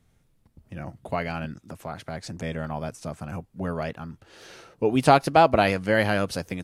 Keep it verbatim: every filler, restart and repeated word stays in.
you know, Qui-Gon and the flashbacks and Vader and all that stuff. And I hope we're right on what we talked about, but I have very high hopes. I think